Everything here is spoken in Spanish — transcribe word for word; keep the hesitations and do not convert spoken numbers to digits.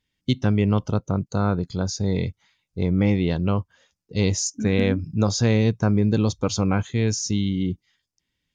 y también otra tanta de clase, eh, media, ¿no? Este, Ujú. no sé también de los personajes si